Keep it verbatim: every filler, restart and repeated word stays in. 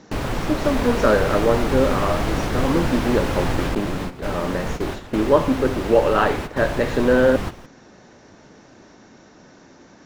So sometimes I, I wonder, uh, is government giving a conflicting uh, message? Do you want people to walk like national